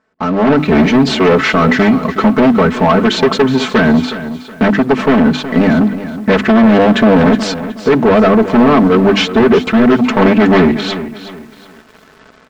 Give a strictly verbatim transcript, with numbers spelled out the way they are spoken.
On one occasion, Saurav Chantry, accompanied by five or six of his friends, entered the furnace and, after remaining two minutes, they brought out a thermometer which stood at three hundred twenty degrees.